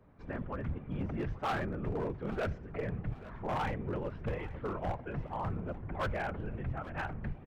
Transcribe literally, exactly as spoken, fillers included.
standpoint, it's the easiest time in the world to invest in prime real estate for office on the Park Avenue in Midtown Manhattan.